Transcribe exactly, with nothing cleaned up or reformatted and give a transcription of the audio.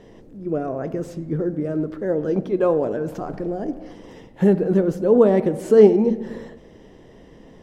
Well, I guess you heard me on the prayer link. You know what I was talking like. And there was no way I could sing.